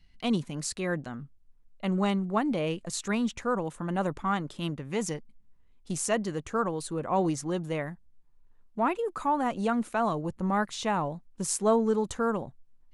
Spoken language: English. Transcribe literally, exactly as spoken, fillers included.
Anything scared them. And when, one day, a strange turtle from another pond came to visit, he said to the turtles who had always lived there, "Why do you call that young fellow with the marked shell the Slow Little Turtle?